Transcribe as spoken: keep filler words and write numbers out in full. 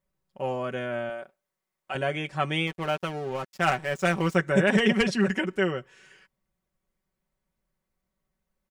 और अ, अलग एक हमें थोड़ा सा वो अच्छा ऐसा हो सकता है कहीं पे शूट करते हुए।